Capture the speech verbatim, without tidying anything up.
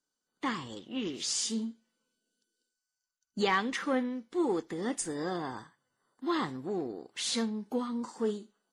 待日新。阳春布德泽，万物生光辉。